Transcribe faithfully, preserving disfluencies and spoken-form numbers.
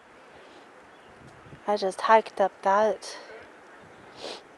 I just hiked up that